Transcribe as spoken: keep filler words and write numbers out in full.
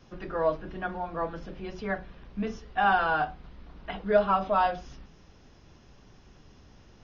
with the girls, but the number one girl, Miss Sophia's here. Miss uh, Real Housewives